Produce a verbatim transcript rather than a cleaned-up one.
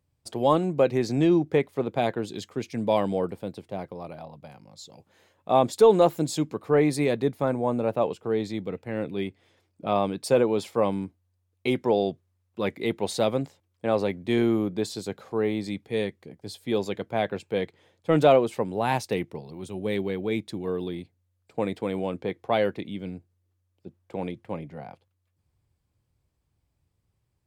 one, but his new pick for the Packers is Christian Barmore, defensive tackle out of Alabama. So um, still nothing super crazy. I did find one that I thought was crazy, but apparently um, it said it was from April, like April seventh. And I was like, dude, this is a crazy pick. Like, this feels like a Packers pick. Turns out it was from last April. It was a way, way, way too early twenty twenty-one pick prior to even the twenty twenty draft.